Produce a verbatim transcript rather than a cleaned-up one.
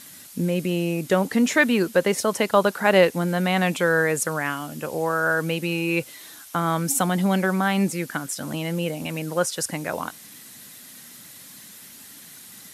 maybe don't contribute, but they still take all the credit when the manager is around, or maybe um, someone who undermines you constantly in a meeting. I mean, the list just can go on.